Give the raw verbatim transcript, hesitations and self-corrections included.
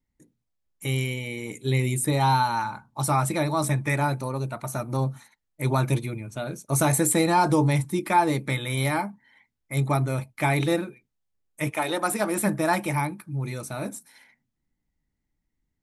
eh, le dice a, o sea, básicamente cuando se entera de todo lo que está pasando en Walter junior, ¿sabes? O sea, esa escena doméstica de pelea en cuando Skyler, Skyler básicamente se entera de que Hank murió, ¿sabes?